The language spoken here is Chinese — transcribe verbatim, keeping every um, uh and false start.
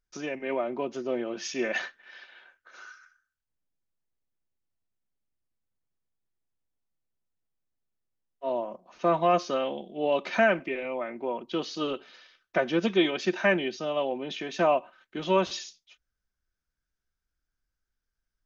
之前没玩过这种游戏。哦，翻花绳，我看别人玩过，就是感觉这个游戏太女生了。我们学校，比如说